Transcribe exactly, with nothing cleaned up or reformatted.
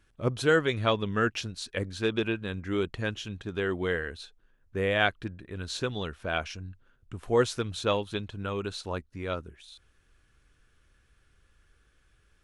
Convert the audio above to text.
Observing how the merchants exhibited and drew attention to their wares, they acted in a similar fashion to force themselves into notice like the others.